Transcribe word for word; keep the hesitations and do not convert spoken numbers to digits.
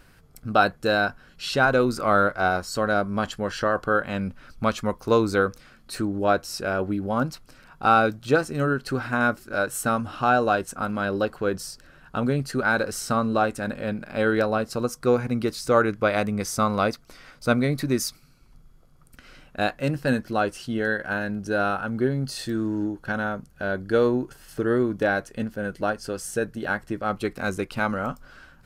but uh, shadows are uh, sort of much more sharper and much more closer to what uh, we want. Uh, just in order to have uh, some highlights on my liquids, I'm going to add a sunlight and an area light. So let's go ahead and get started by adding a sunlight. So I'm going to this uh, infinite light here, and uh, I'm going to kind of uh, go through that infinite light. So set the active object as the camera.